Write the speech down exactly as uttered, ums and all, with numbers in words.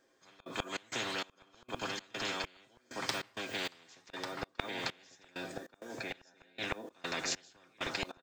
Actualmente en una ponente de hoy muy importante que se está llevando a cabo, que es el acceso al parque